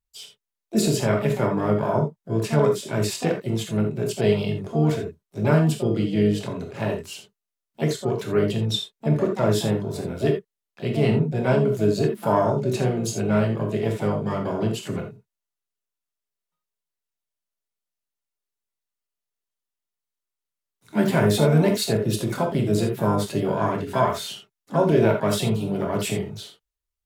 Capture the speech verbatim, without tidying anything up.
This is how F L Mobile will tell it's a STEP instrument that's being imported. The names will be used on the pads. Export to regions and put those samples in a zip. Again, the name of the zip file determines the name of the F L Mobile instrument. Okay, so the next step is to copy the zip files to your iDevice. I'll do that by syncing with iTunes.